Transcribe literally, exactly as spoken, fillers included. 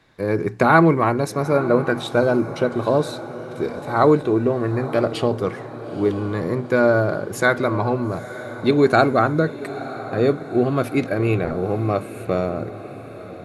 آه، التعامل مع الناس مثلا لو انت هتشتغل بشكل خاص، ت- تحاول تقول لهم ان انت لا شاطر، وان انت ساعة لما هم يجوا يتعالجوا عندك هيبقوا هم في ايد امينة، وهم في